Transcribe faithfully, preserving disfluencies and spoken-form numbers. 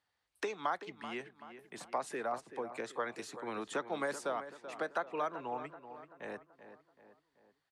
Tem Mac Beer, esse parceiraço do podcast quarenta e cinco minutos. Já começa espetacular no nome. É,